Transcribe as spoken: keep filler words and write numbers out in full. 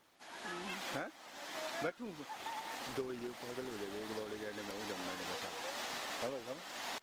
हैं बैठू दो ये पागल हो जाएगा एक बौले जाने मैं जाऊंगा नहीं बता हेलो